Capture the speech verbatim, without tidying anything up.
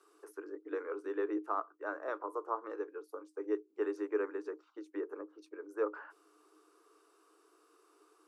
sürece gülemiyoruz. İleriyi ta yani en fazla tahmin edebiliriz. Sonuçta ge geleceği görebilecek hiçbir yetenek hiçbirimizde yok.